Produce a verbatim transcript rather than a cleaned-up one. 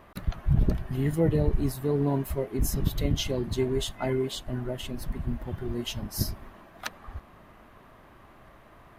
Riverdale is well known for its substantial Jewish, Irish, and Russian-speaking populations.